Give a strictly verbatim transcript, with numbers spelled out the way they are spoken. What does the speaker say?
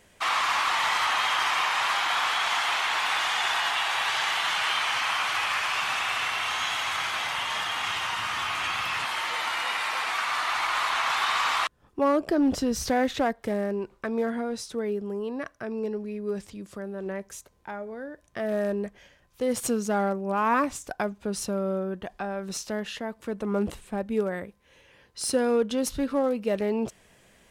Welcome to Starstruck, and I'm your host, Raylene. I'm going to be with you for the next hour, and this is our last episode of Starstruck for the month of February. So just before we get into